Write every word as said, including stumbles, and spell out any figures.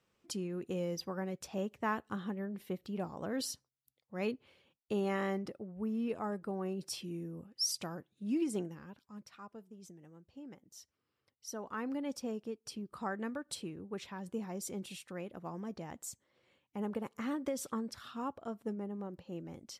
do is we're going to take that one hundred fifty dollars, right? And we are going to start using that on top of these minimum payments. So I'm going to take it to card number two, which has the highest interest rate of all my debts. And I'm going to add this on top of the minimum payment.